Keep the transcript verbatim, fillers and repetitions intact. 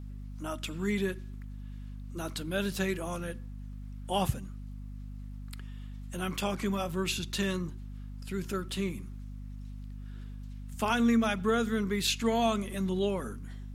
not to read it, not to meditate on it often. And I'm talking about verses ten through thirteen. Finally, my brethren, be strong in the Lord